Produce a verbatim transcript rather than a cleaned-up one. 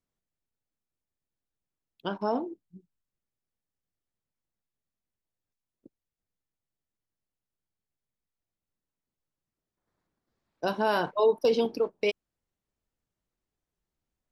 Aham. Aham. Ou feijão tropeiro.